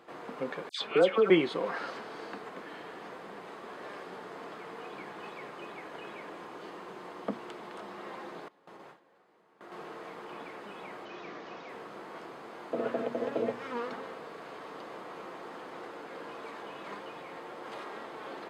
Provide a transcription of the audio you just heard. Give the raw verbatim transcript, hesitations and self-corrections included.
Okay, so that's where these are.